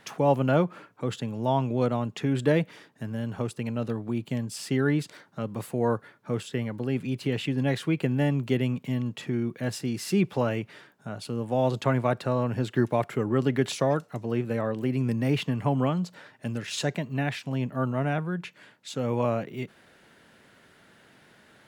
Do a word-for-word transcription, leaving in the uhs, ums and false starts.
twelve and oh, hosting Longwood on Tuesday, and then hosting another weekend series uh, before hosting, I believe, E T S U the next week, and then getting into S E C play. Uh, so the Vols and Tony Vitello and his group off to a really good start. I believe they are leading the nation in home runs, and they're second nationally in earned run average. So uh, it